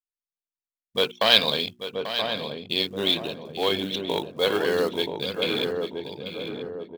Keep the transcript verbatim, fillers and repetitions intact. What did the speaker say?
But finally, but finally, he agreed that the boy who spoke better Arabic than he Arabic than he Arabic